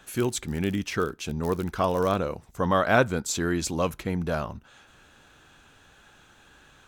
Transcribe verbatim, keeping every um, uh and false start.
Fields Community Church in northern Colorado from our Advent series, Love Came Down.